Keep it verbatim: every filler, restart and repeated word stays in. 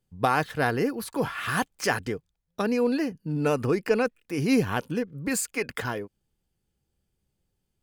बाख्राले उसको हात चाट्यो अनि उनले नधोइकन त्यही हातले बिस्किट खायो।